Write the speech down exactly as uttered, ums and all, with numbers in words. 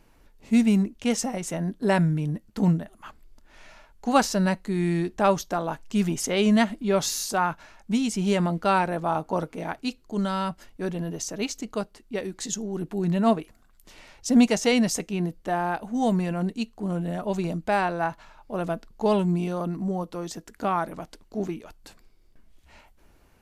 Hyvin kesäisen lämmin tunnelma. Kuvassa näkyy taustalla kiviseinä, jossa viisi hieman kaarevaa korkeaa ikkunaa, joiden edessä ristikot ja yksi suuri puinen ovi. Se, mikä seinässä kiinnittää huomion, on ikkunoiden ja ovien päällä olevat kolmion muotoiset kaarevat kuviot.